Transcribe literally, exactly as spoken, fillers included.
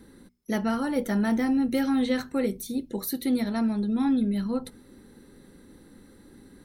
La parole est à Madame Bérengère Poletti, pour soutenir l'amendement numéro